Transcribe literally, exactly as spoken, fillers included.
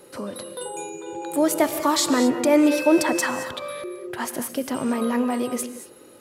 Wo ist der Froschmann, der nicht runtertaucht? Du hast das Gitter um mein langweiliges